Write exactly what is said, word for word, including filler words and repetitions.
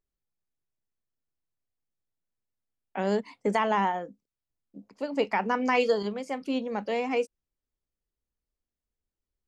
Ừ, thực ra là cũng phải cả năm nay rồi mới xem phim nhưng mà tôi hay